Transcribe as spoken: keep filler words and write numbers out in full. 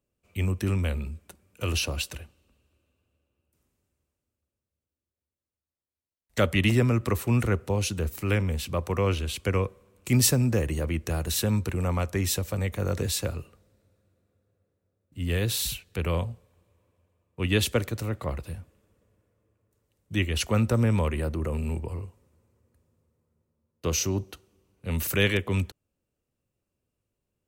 inútilment el sostre. Capiríem el profund repòs de flemes vaporoses, però quin sender hi habitar sempre una mateixa fanecada de cel? Hi és, però, o hi és perquè et recorde? Digues, quanta memòria dura un núvol? Tossut, em fregue com